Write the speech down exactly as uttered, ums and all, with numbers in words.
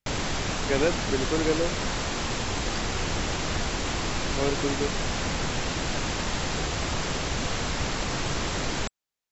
गलत, बिल्कुल गलत। और कुछ दो।